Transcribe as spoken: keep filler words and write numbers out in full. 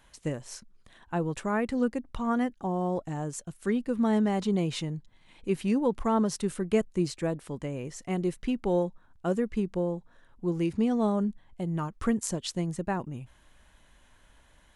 this. I will try to look upon it all as a freak of my imagination, if you will promise to forget these dreadful days, and if people, other people, will leave me alone and not print such things about me.